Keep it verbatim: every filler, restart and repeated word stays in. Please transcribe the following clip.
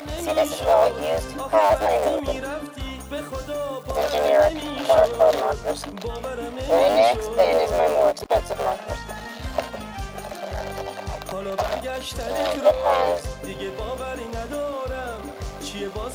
See, this is well used. Oh, that's not even open. It's a generic charcoal markers. The next bin is my more expensive markers. And it has